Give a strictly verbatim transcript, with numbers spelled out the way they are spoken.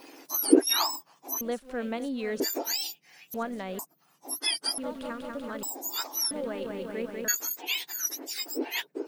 lived for many years. One night, he would count the money away in a great